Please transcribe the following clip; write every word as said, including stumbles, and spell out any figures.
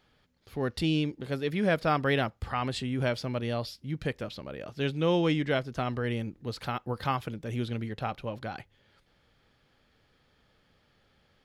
for a team, because if you have Tom Brady, I promise you, you have somebody else. You picked up somebody else. There's no way you drafted Tom Brady and was con- were confident that he was going to be your top twelve guy.